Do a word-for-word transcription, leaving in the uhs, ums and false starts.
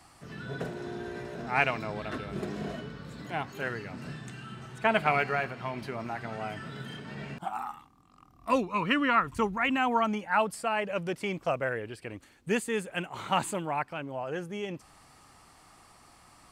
I don't know what I'm doing. Yeah, there we go. It's kind of how I drive at home too, I'm not gonna lie. Oh, oh, here we are. So right now we're on the outside of the Team Club area. Just kidding. This is an awesome rock climbing wall. It is the